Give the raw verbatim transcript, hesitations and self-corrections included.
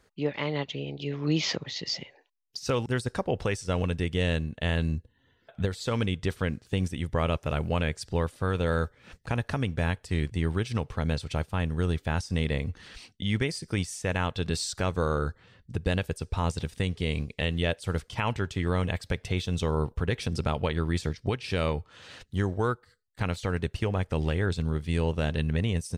your energy and your resources in. So there's a couple of places I want to dig in, and there's so many different things that you've brought up that I want to explore further. Kind of coming back to the original premise, which I find really fascinating. You basically set out to discover the benefits of positive thinking, and yet sort of counter to your own expectations or predictions about what your research would show. Your work kind of started to peel back the layers and reveal that in many instances,